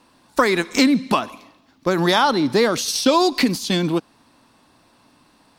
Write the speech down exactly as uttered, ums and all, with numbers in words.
afraid of anybody. But in reality, they are so consumed with